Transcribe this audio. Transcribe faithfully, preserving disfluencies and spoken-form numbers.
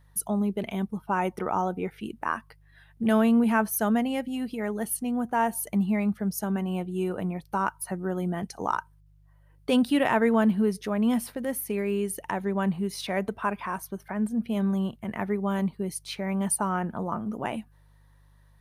has only been amplified through all of your feedback. Knowing we have so many of you here listening with us and hearing from so many of you and your thoughts have really meant a lot. Thank you to everyone who is joining us for this series, everyone who's shared the podcast with friends and family, and everyone who is cheering us on along the way.